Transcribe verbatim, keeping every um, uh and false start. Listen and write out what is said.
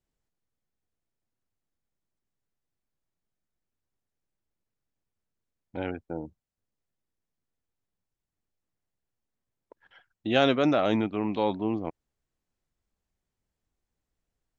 Evet, evet. Yani ben de aynı durumda olduğum zaman